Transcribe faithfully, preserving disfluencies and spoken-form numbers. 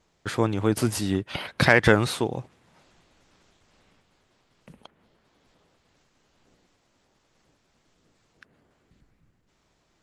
说你会自己开诊所。